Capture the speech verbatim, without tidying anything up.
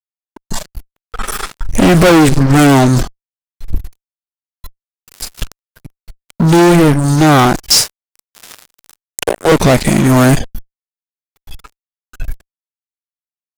anybody's realm, believe it or not, look like it anyway.